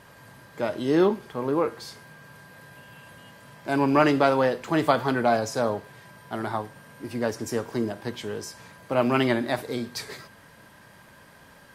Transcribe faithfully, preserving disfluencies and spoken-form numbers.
Got you, totally works. And I'm running, by the way, at twenty-five hundred I S O. I don't know how, if you guys can see how clean that picture is, but I'm running at an F eight.